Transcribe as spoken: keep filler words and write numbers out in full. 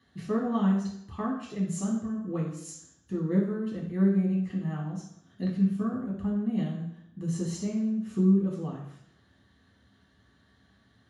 He fertilized parched and sunburnt wastes through rivers and irrigating canals, and conferred upon man the sustaining food of life.